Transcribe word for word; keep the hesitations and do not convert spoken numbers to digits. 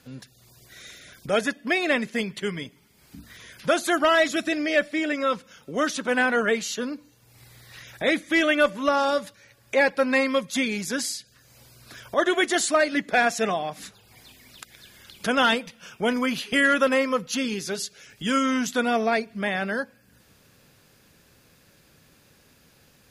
And does it mean anything to me? Does there rise within me a feeling of worship and adoration? A feeling of love at the name of Jesus? Or do we just slightly pass it off? Tonight, when we hear the name of Jesus used in a light manner,